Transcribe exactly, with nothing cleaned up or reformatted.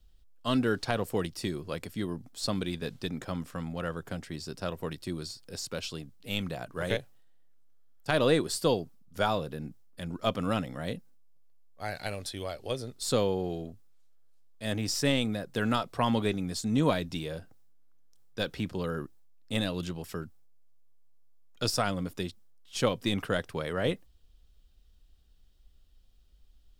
under Title forty-two, like if you were somebody that didn't come from whatever countries that Title forty-two was especially aimed at, right? Okay. Title eight was still valid and, and up and running, right? I, I don't see why it wasn't. So, and he's saying that they're not promulgating this new idea that people are ineligible for asylum if they show up the incorrect way, right?